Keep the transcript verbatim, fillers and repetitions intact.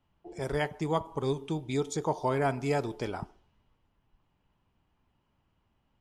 Erreaktiboak produktu bihurtzeko joera handia dutela.